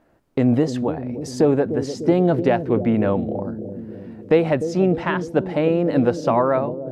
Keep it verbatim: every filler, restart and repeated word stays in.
in this way, so that the sting of death would be no more. They had seen past the pain and the sorrow,